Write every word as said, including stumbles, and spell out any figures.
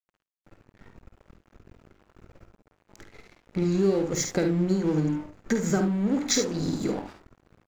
Левушка, милый, ты замучил ее.